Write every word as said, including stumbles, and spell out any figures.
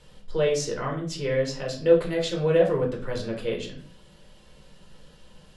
place at Armentières has no connection whatever with the present occasion.